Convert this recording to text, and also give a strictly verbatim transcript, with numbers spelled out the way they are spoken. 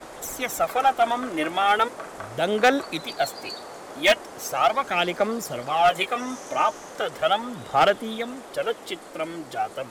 अस्य सफलतमं निर्माणं दंगल इति अस्ति, यत् सार्वकालिकं सर्वाधिकं प्राप्तधनं भारतीयं चलच्चित्रं जातम्।